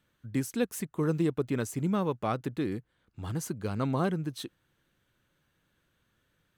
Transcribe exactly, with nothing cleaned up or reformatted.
Dyslexic குழந்தைய பத்தின சினிமாவ பாத்துட்டு மனசு கனமா இருந்துச்சு.